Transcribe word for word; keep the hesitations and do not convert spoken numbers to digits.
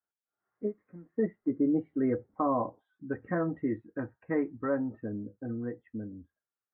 It consisted initially of parts the counties of Cape Breton and Richmond.